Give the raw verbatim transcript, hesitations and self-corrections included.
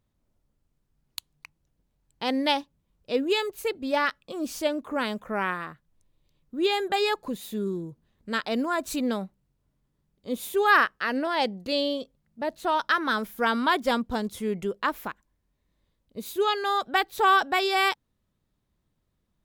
Ɛnnɛ, ewiem tebea nhyɛ nkuran koraa. Wiem bɛyɛ kusuu, na ɛno akyi no, nsuo a ano ɛden bɛtɔ ama mframa gyampantrudu afa. Nsuo no bɛtɔ bɛyɛ